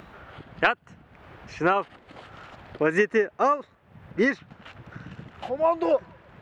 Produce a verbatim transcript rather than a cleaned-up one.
Yat. Şınav. Vaziyeti al. Bir. Komando.